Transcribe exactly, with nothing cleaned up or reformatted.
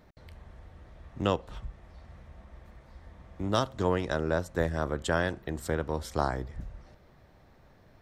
Nope. Not going unless they have a giant inflatable slide.